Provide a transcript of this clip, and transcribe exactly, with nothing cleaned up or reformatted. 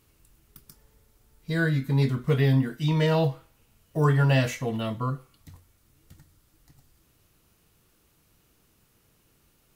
Here you can either put in your email or your national number.